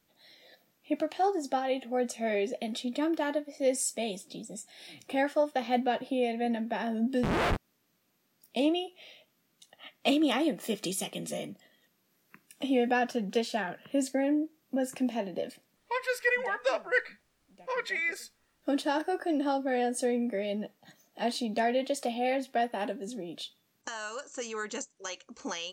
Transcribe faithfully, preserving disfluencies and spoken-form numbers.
He propelled his body towards hers, and she jumped out of his space. Jesus. Careful of the headbutt he had been about. Amy? Amy, I am fifty seconds in. He was about to dish out. His grin was competitive. I'm just getting warmed up, Rick. Oh, jeez. Ochako couldn't help her answering grin as she darted just a hair's breadth out of his reach. Oh, so you were just, like, playing